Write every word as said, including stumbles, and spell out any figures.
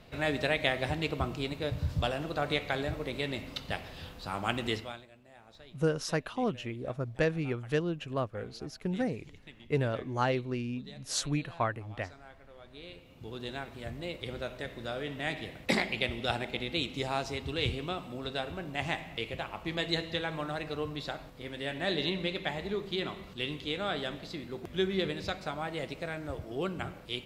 නෑ විතරයි කෑ ගහන්නේ එක මං කියන එක බලන්නකො තව ටිකක් කල් යනකොට ඒ කියන්නේ දැන් සාමාන්‍ය දේශපාලන The psychology of a bevy of village lovers is conveyed in a lively, sweethearting dance.